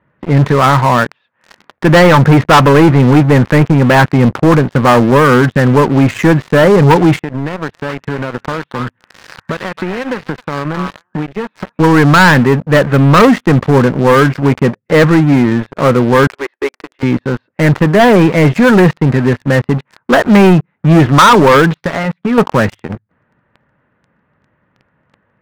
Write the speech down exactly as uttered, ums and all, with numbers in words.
into our hearts. Today on Peace by Believing, we've been thinking about the importance of our words and what we should say and what we should never say to another person. But at the end of the sermon, we just were reminded that the most important words we could ever use are the words we speak to Jesus. And today, as you're listening to this message, let me use my words to ask you a question.